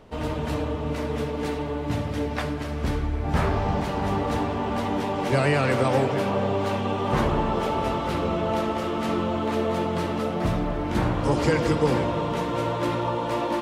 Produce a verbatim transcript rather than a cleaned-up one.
Derrière les barreaux. Pour quelques mots.